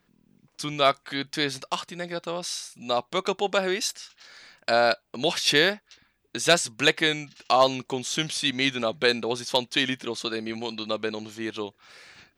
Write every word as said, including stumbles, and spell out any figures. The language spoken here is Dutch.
toen dat ik twintig achttien denk ik dat dat was, naar Pukkelpop ben geweest, uh, mocht je zes blikken aan consumptie meedoen naar binnen. Dat was iets van twee liter of zo dat je mee mocht doen naar binnen ongeveer zo.